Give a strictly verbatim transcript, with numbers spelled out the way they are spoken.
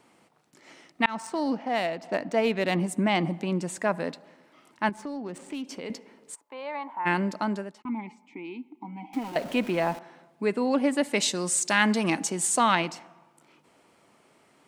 Now Saul heard that David and his men had been discovered, and Saul was seated, spear in hand, under the tamarisk tree on the hill at Gibeah, with all his officials standing at his side.